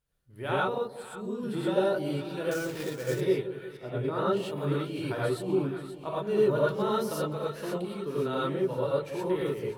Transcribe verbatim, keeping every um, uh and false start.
व्यापक स्कूल जिला एकीकरण से पहले अधिकांश अमेरिकी हाई स्कूल अपने वर्तमान समकक्षों की तुलना में बहुत छोटे थे।